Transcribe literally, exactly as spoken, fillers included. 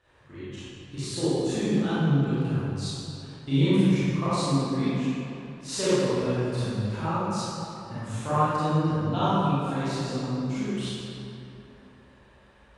bridge, he saw two unlimbered guns, the infantry crossing the bridge, several overturned carts, and frightened and laughing faces among the troops.